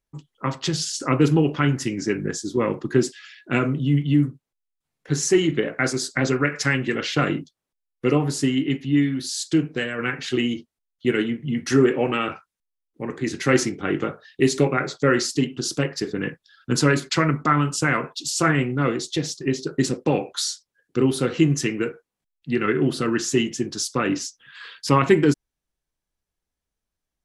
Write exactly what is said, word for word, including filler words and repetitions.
I've just uh, there's more paintings in this as well, because um, you you perceive it as a, as a rectangular shape, but obviously if you stood there and actually, you know, you you drew it on a on a piece of tracing paper, it's got that very steep perspective in it, and so it's trying to balance out, saying no, it's just it's it's a box, but also hinting that, you know, it also recedes into space. So I think there's